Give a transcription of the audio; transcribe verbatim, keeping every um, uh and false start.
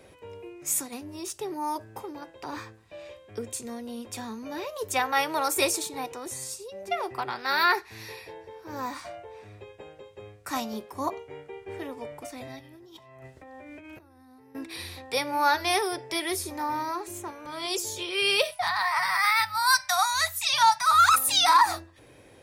それにしても困った。うちのお兄ちゃん毎日甘いもの摂取しないと死んじゃうからな。はあ、買いに行こう。フルボッコされないように。うん、でも雨降ってるしな。寒いし。ああ、もうどうしようどうしよう。